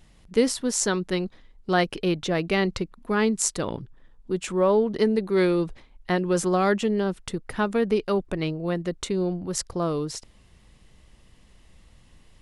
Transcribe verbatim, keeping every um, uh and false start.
This was something like a gigantic grindstone, which rolled in the groove and was large enough to cover the opening when the tomb was closed.